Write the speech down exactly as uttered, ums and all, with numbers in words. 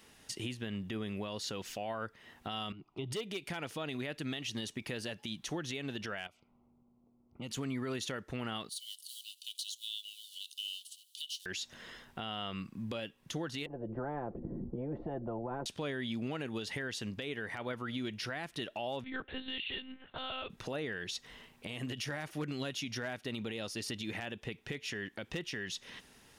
He's been doing well so far. Um, it did get kind of funny. We have to mention this because at the towards the end of the draft, it's when you really start pulling out pitchers. Um, but towards the end of the draft, you said the last player you wanted was Harrison Bader. However, you had drafted all of your position uh, players, and the draft wouldn't let you draft anybody else. They said you had to pick picture, uh, pitchers.